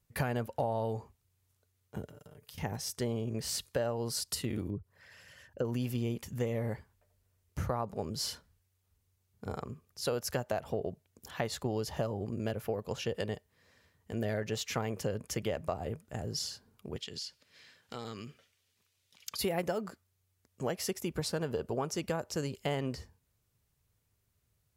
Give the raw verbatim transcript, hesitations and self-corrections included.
kind of all uh, casting spells to alleviate their problems. Um, so it's got that whole high school is hell metaphorical shit in it, and they're just trying to, to get by as witches. Um, so yeah, I dug like sixty percent of it, but once it got to the end,